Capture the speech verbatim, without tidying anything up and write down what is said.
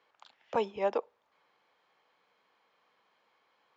поеду